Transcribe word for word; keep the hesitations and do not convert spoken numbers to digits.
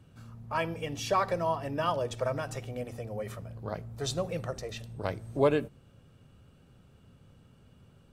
I'm in shock and awe and knowledge, but I'm not taking anything away from it. Right. There's no impartation. Right. What it